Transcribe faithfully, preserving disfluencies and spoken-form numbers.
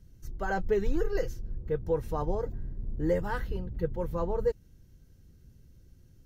para pedirles que por favor le bajen, que por favor de